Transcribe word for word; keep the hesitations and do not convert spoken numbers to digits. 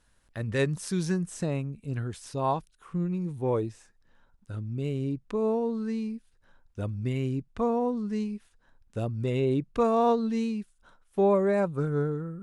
And then Susan sang in her soft, crooning voice, "The maple leaf, the maple leaf, the maple leaf forever."